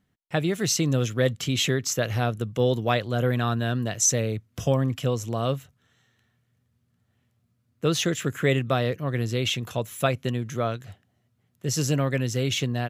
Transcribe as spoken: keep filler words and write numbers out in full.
Have you ever seen those red t-shirts that have the bold white lettering on them that say, "Porn kills love"? Those shirts were created by an organization called Fight the New Drug. This is an organization that